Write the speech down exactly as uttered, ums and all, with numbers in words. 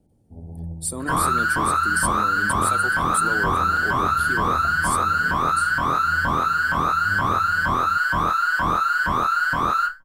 Sonar signatures of these submarines are several times lower than the older Keel-class submarines.